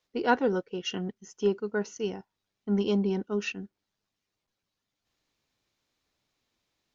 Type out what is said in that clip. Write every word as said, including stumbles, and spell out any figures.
The other location is Diego Garcia, in the Indian Ocean.